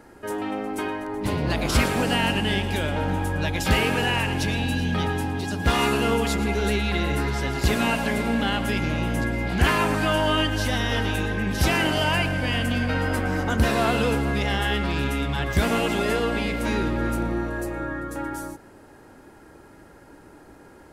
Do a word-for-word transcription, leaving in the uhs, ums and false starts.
Like a ship without an anchor, like a slave without a chain. Just the thought of those sweet ladies as they shiver through my veins. Now we're going shining, shining like brand new. I'll never look behind me, my troubles will be few.